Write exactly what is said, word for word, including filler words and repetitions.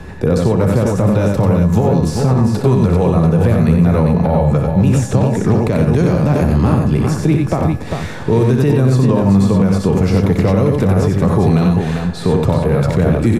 Deras hårda festande tar en våldsamt underhållande vändning när de av misstag råkar döda en manlig strippa. Under tiden som de som bäst då försöker klara upp den här situationen så tar deras kväll